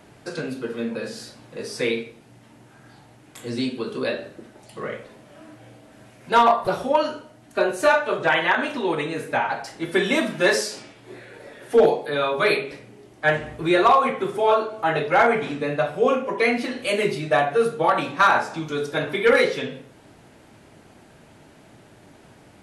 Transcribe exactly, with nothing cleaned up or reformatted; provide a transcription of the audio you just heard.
Distance between this is, say, is equal to L, right? Now, the whole concept of dynamic loading is that if we lift this for, uh, weight and we allow it to fall under gravity, then the whole potential energy that this body has due to its configuration